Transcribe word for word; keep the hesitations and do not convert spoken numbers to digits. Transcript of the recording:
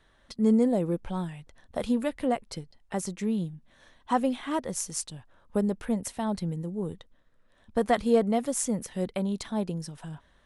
Ninilo replied that he recollected, as a dream, having had a sister when the prince found him in the wood, but that he had never since heard any tidings of her.